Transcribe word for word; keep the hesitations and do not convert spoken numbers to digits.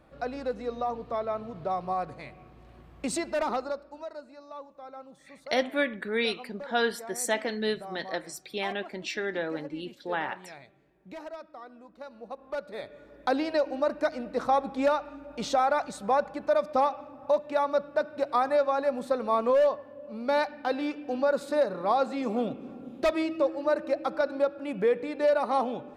अली रजी अल्लाह ताला अन्हु दामाद हैं। इसी तरह हजरत उमर रजी अल्लाह ताला अन्हु। Edvard Grieg composed the second movement of his piano concerto in D flat. गहरा ताल्लुक है, मोहब्बत है। अली ने उमर का इंतखाब किया, इशारा इस बात की तरफ था और क़यामत तक के आने वाले मुसलमानों, मैं अली उमर से राजी हूँ, तभी तो उमर के अक़द में अपनी बेटी दे रहा हूँ।